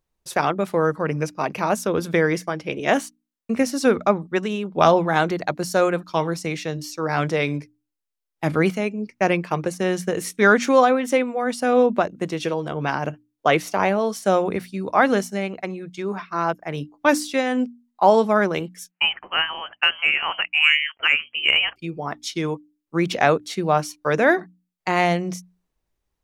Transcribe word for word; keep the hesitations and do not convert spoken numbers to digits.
found before recording this podcast, so it was very spontaneous. I think this is a, a really well-rounded episode of conversations surrounding everything that encompasses the spiritual, I would say more so, but the digital nomad lifestyle. So if you are listening and you do have any questions, all of our links, if you want to reach out to us further. And